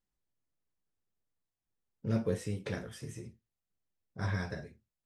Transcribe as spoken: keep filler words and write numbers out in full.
No, pues sí, claro, sí, sí. Ajá, dale.